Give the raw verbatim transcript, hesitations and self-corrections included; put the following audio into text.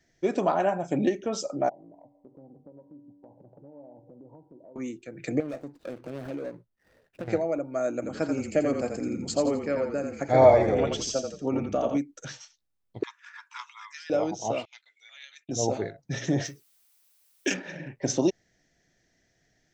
لقيته معانا احنا في الليكرز مع قوي، كان كان بيعمل لقطات ايقونيه حلوه. فاكر ماما لما لما خد الكاميرا بتاعت المصور كده وداها للحكم اه في ايوه ماتش ايوه السنه، تقول له انت عبيط. لا بس معرفش صح دماغه لسه فين. كان صديق